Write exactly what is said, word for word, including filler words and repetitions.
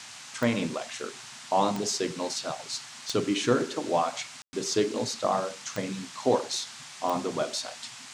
training lecture on the signal cells. So be sure to watch the Signal Star training course on the website.